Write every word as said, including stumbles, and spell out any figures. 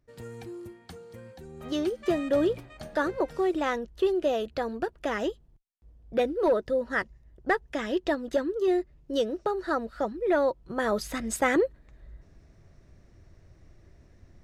Dưới chân núi có một ngôi làng chuyên nghề trồng bắp cải. Đến mùa thu hoạch, bắp cải trông giống như những bông hồng khổng lồ màu xanh xám.